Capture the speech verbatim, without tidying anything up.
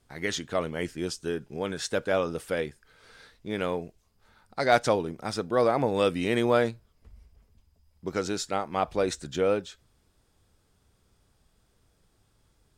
I guess you'd call him atheist, the one that stepped out of the faith. You know, like I told him, I said, brother, I'm going to love you anyway because it's not my place to judge.